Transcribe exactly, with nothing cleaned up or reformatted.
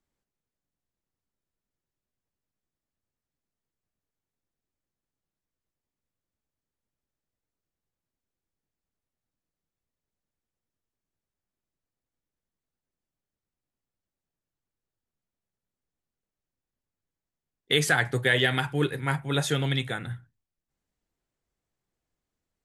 Exacto, que haya más, pobl- más población dominicana.